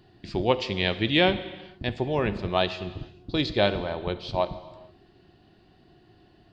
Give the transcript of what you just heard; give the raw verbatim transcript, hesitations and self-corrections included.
for watching our video, and for more information, please go to our website